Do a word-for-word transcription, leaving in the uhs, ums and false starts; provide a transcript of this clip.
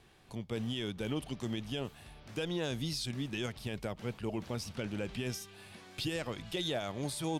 accompagné d'un autre comédien, Damien Avis, celui d'ailleurs qui interprète le rôle principal de la pièce, Pierre Gaillard. On se retrouve